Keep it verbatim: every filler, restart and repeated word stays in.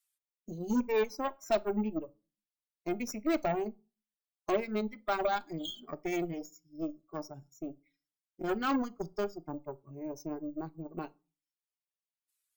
y de eso saco un libro, en bicicleta, ¿eh? Obviamente para eh, hoteles y cosas así, pero no muy costoso tampoco, ¿eh? O sea, más normal.